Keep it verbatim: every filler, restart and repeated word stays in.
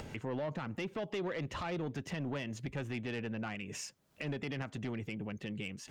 for a long time. They felt they were entitled to ten wins because they did it in the nineties, and that they didn't have to do anything to win ten games.